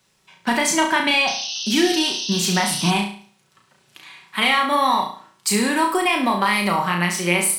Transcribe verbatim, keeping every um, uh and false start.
私の加盟有利にしますね。あれはもうじゅうろくねんも前のお話です。